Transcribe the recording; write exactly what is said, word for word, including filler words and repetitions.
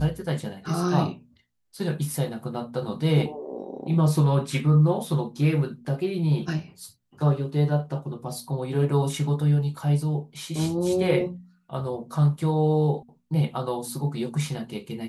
されてたじゃないですか。はい。それが一切なくなったので、今おー。その自分のそのゲームだけにはい。使う予定だったこのパソコンをいろいろ仕事用に改造し、おしして、ー。あの、環境をね、あの、すごく良くしなきゃいけない